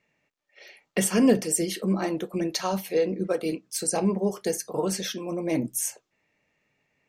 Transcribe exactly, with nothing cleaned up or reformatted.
Es handelte sich um einen Dokumentarfilm über den Zusammenbruch des russischen Monuments.